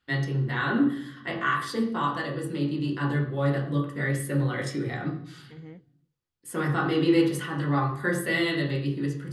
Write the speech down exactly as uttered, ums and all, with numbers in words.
Menting them, I actually thought that it was maybe the other boy that looked very similar to him. Mhm. So I thought maybe they just had the wrong person and maybe he was